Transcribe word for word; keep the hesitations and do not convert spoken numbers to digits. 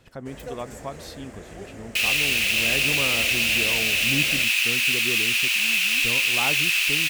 praticamente do lado quatro cinco, assim, a gente não, tá num, não é de uma região muito distante da violência. Uhum. Então lá a gente tem